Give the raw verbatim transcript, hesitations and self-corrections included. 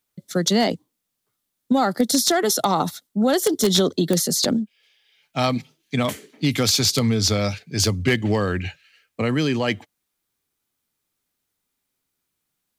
for today. Mark, to start us off, what is a digital ecosystem? Um, you know, ecosystem is a is a big word, but I really like